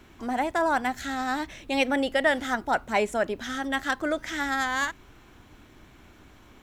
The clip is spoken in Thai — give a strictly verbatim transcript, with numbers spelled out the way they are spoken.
มาได้ตลอดนะคะยังไงวันนี้ก็เดินทางปลอดภัยสวัสดิภาพนะคะคุณลูกค้า